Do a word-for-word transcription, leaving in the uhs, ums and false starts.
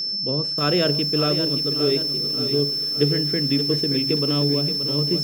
बहुत सारे आर्किपेलागो मतलब जो एक जो डिफरेंट डिफरेंट द्वीपों से मिलके बना हुआ है, बहुत ही